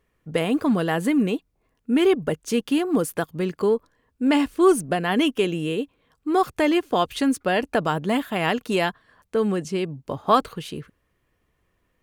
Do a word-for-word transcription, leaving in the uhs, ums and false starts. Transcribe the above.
Bank ملازم نے میرے بچے کے مستقبل کو محفوظ بنانے کے لیے مختلف آپشنز پر تبادلہ خیال کیا تو مجھے بہت خوشی ہوئی۔